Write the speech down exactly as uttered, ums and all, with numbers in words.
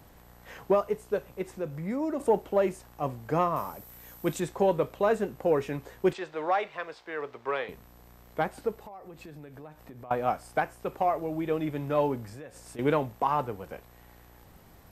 Well, it's the, it's the beautiful place of God, which is called the pleasant portion, which is the right hemisphere of the brain. That's the part which is neglected by us. That's the part where we don't even know exists. See, we don't bother with it.